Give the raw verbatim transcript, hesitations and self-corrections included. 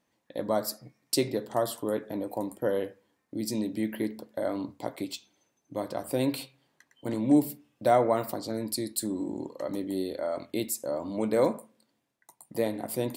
uh, but take the password and uh, compare using the Bcreate um, package. But I think when you move that one functionality to uh, maybe um, its uh, model, then I think